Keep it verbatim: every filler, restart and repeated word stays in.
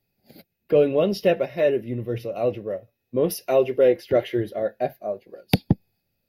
Going one step ahead of universal algebra, most algebraic structures are F-algebras.